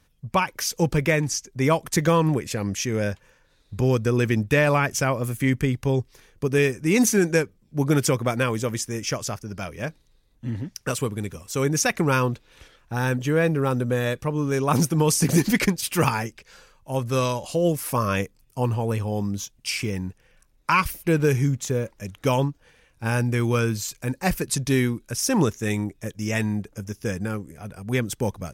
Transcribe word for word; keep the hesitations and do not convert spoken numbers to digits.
backs up against the octagon, which I'm sure bored the living daylights out of a few people. But the, the incident that we're going to talk about now is obviously the shots after the bout, yeah? Mm-hmm. That's where we're going to go. So in the second round, um, Germaine de Randamie probably lands the most significant strike of the whole fight on Holly Holm's chin after the hooter had gone. And there was an effort to do a similar thing at the end of the third. Now, we haven't spoke about